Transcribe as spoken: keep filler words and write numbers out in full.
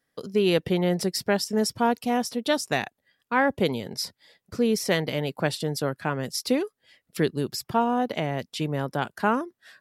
The opinions expressed in this podcast are just that, our opinions. Please send any questions or comments to fruit loops pod at gmail dot com